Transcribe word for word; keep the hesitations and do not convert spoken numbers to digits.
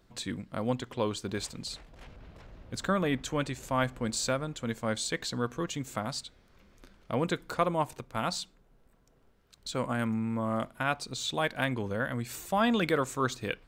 to. I want to close the distance. It's currently twenty-five point seven, twenty-five point six, and we're approaching fast. I want to cut him off at the pass. So I am uh, at a slight angle there, and we finally get our first hit.